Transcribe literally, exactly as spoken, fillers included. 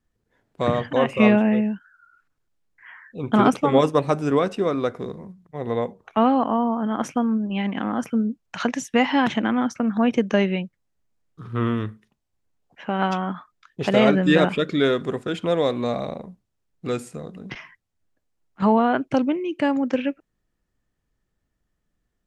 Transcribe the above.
فالحوار صعب ايوه شوية. ايوه. انت انا لسه اصلا مواظبة لحد دلوقتي ولا ك... ولا لا؟ اه اه انا اصلا يعني انا اصلا دخلت سباحة عشان انا اصلا هوايتي الدايفنج. مم. ف فلازم اشتغلتيها بقى. بشكل بروفيشنال ولا لسه ولا ايه؟ هو طالبيني كمدربة.